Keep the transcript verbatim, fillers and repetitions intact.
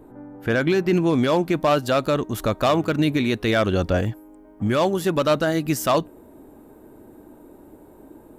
फिर अगले दिन वो म्योंग के पास जाकर उसका काम करने के लिए तैयार हो जाता है। म्योंग उसे बताता है कि साउथ